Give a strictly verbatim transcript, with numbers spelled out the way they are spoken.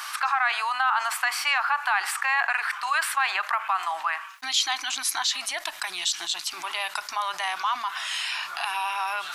района Анастасия Хатальская рыхтуе свои пропановы. Начинать нужно с наших деток, конечно же, тем более как молодая мама.